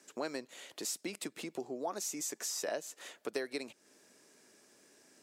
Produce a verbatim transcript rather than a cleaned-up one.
women to speak to people who want to see success, but they're getting